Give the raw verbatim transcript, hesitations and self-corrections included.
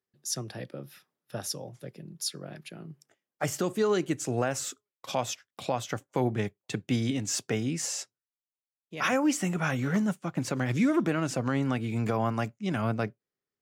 some type of vessel that can survive, John. I still feel like it's less claustrophobic to be in space. Yeah. I always think about it. You're in the fucking submarine. Have you ever been on a submarine? Like you can go on like, you know, like